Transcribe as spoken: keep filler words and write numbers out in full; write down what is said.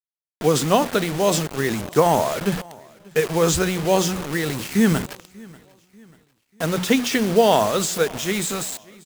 was not that he wasn't really God, it was that he wasn't really human. And the teaching was that Jesus